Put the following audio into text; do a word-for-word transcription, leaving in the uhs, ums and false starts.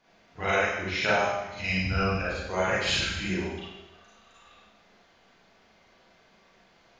Braddock Rashok became known as Braddock's Field.